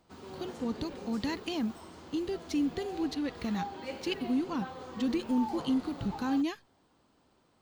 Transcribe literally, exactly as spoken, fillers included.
ᱠᱷᱚᱱ ᱯᱚᱛᱚᱵ ᱚᱰᱟᱨ ᱮᱢ ᱤᱧ ᱫᱚ ᱪᱤᱱᱛᱟᱹᱧ ᱵᱩᱡᱷᱟᱹᱣᱮᱫ ᱠᱟᱱᱟ ᱪᱮᱫ ᱦᱩᱭᱩᱜᱼᱟ ᱡᱩᱫᱤ ᱩᱱᱠᱩ ᱤᱧ ᱠᱚ ᱴᱷᱚᱠᱟᱣᱤᱧᱟ ᱾